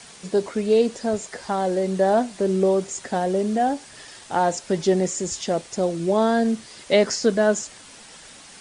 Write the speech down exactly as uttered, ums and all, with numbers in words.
the Creator's calendar, the Lord's calendar, as per Genesis chapter one, Exodus